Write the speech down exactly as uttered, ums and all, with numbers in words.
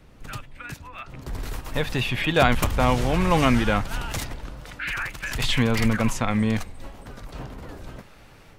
Heftig, wie viele einfach da rumlungern wieder. Ist echt schon wieder so eine ganze Armee.